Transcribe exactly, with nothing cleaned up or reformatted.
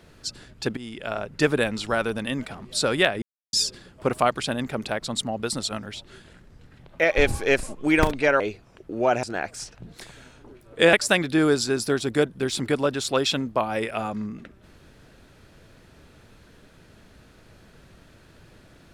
to be uh, dividends rather than income. So yeah, he's put a five percent income tax on small business owners. If if we don't get our, what happens next? The next thing to do is is there's a good there's some good legislation by um,